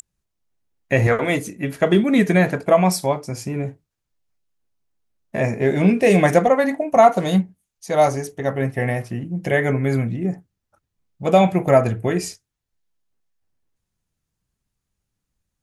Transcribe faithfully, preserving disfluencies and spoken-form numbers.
É, realmente, e fica bem bonito, né? Até pra tirar umas fotos assim, né? É, eu, eu não tenho, mas dá pra ver de comprar também. Sei lá, às vezes pegar pela internet e entrega no mesmo dia. Vou dar uma procurada depois.